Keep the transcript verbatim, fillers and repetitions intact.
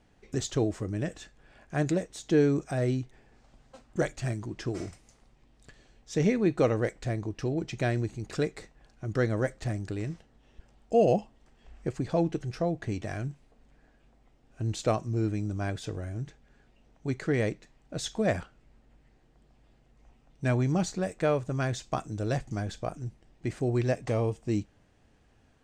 this tool for a minute and let's do a rectangle tool. So here we've got a rectangle tool, which again we can click and bring a rectangle in, or if we hold the control key down and start moving the mouse around, we create a square. Now we must let go of the mouse button, the left mouse button, before we let go of the